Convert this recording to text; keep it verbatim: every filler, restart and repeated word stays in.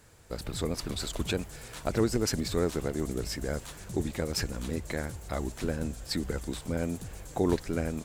Las personas que nos escuchan a través de las emisoras de Radio Universidad ubicadas en Ameca, Autlán, Ciudad Guzmán, Colotlán,